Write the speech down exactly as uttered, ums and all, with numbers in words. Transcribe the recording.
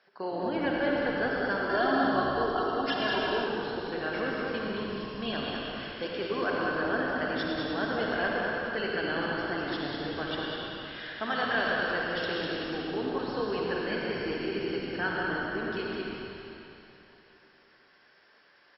Коли вертаємося до скандалу вакол апошняга конкурсу прыгажосці «Мисс Смелость», які быў арганізаваны сталічнымі ўладамі разам з тэлеканалам «Сталічнае тэлебачанне». Амаль адразу пасля знішчэння лічбы конкурсу ў інтэрнэце з'явіліся пікантныя здымкі